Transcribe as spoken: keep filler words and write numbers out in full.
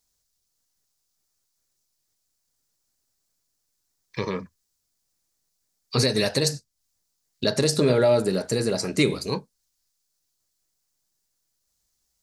Ajá. O sea, de la tres la tres tú me hablabas de la tres de las antiguas, ¿no?